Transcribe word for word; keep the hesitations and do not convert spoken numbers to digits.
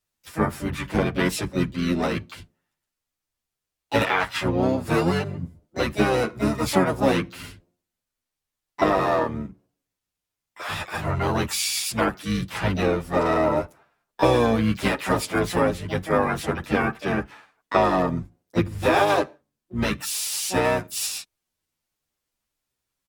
for Fujiko to basically be like an actual villain, like the, the, the sort of like, um, I don't know, like snarky kind of, uh, oh, you can't trust her as far as you can throw her sort of character. Um, like that makes sense.